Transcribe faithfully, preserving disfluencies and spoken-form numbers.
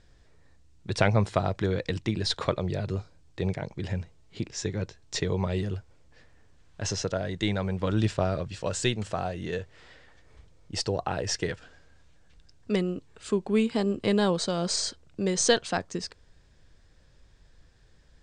Ved tanke om far blev jeg aldeles kold om hjertet. Denne gang ville han helt sikkert tæve mig ihjel. Altså, så der er ideen om en voldelig far, og vi får også set en far i, uh, i stor ejerskab. Men Fugui, han ender jo så også med selv faktisk